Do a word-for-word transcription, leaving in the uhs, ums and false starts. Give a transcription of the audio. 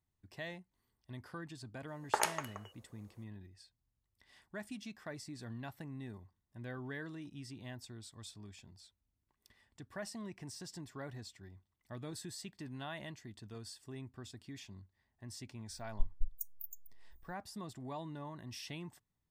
U K and encourages a better understanding between communities. Refugee crises are nothing new, and there are rarely easy answers or solutions. Depressingly consistent throughout history are those who seek to deny entry to those fleeing persecution and seeking asylum. Perhaps the most well-known and shameful